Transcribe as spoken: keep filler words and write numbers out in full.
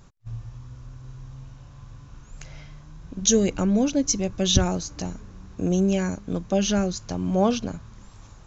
джой а можно тебя пожалуйста меня ну пожалуйста можно